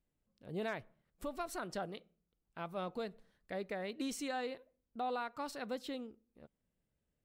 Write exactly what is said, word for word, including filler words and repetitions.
Đó, như này, phương pháp sản trần ấy, à và quên, cái cái đê xê a ấy, Dollar Cost Averaging,